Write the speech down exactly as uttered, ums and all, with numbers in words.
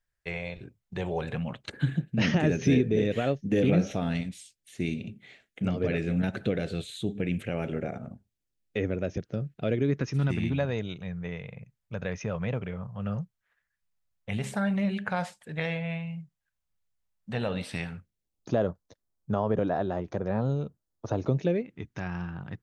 de, de Voldemort. No mentiras, Sí, de, de de, Ralph de Ralph Fiennes. Fiennes, sí, que me No, pero parece un actorazo súper infravalorado. es verdad, ¿cierto? Ahora creo que está haciendo una película Sí. del- de La travesía de Homero, creo, ¿o no? Él está en el cast de, de la Odisea. Claro. No, pero la, la- el cardenal, o sea, el cónclave está,